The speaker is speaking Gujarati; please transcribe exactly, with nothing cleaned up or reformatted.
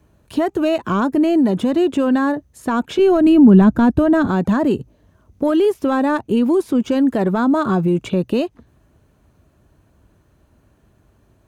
મુખ્યત્વે આગને નજરે જોનાર સાક્ષીઓની મુલાકાતોના આધારે પોલીસ દ્વારા એવું સૂચન કરવામાં આવ્યું છે કે